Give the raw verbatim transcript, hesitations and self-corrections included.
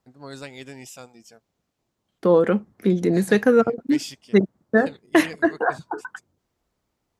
Dedim, o yüzden yedi Nisan diyeceğim. Doğru. Bildiniz ve kazandınız. beş iki. Tebrikler.